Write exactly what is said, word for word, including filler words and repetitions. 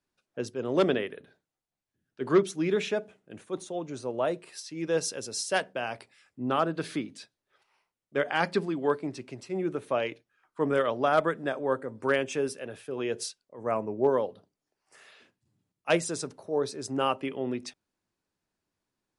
has been eliminated. The group's leadership and foot soldiers alike see this as a setback, not a defeat. They're actively working to continue the fight from their elaborate network of branches and affiliates around the world. ISIS, of course, is not the only